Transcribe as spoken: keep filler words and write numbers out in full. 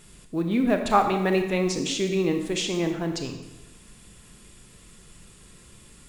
Well, you have taught me many things in shooting and fishing and hunting.